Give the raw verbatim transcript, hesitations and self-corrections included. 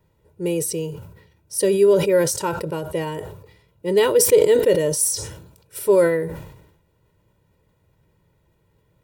Macy. So you will hear us talk about that. And that was the impetus for